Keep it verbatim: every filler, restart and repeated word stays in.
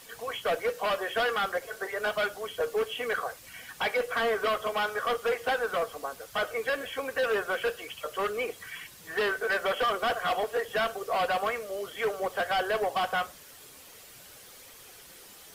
گوش داد. یه پادشاه مملکت به یه نفر گوش داد، تو چی میخوای؟ اگه پنج هزار تومن میخواد وی صد هزار تومن داد. پس اینجا نشون میده رضا شاه دیکتاتور نیست. رضا شاه انقدر حواسش جمع بود، آدمای موذی و متکلم و وطن